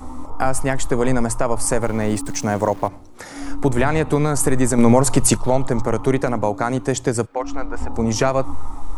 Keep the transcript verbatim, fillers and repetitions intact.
а сняг ще вали на места в Северна и Източна Европа. Под влиянието на средиземноморски циклон температурите на Балканите ще започнат да се понижават